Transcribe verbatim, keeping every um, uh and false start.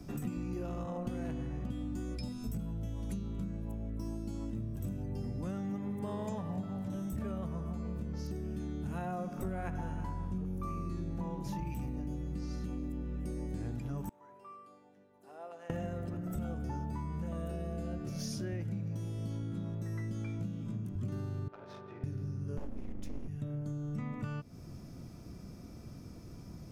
be alright. When the morning comes, I'll cry a few more tears, and no I'll have another night to say I still love you, dear.